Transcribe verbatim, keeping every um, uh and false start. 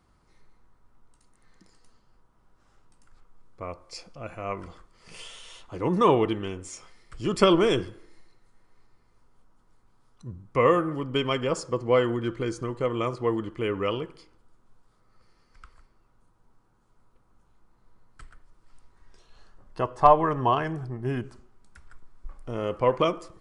But I have, I don't know what it means. You tell me. Burn would be my guess, but why would you play Snow Covered Lands? Why would you play a Relic? Got Tower and Mine, need uh, Power Plant.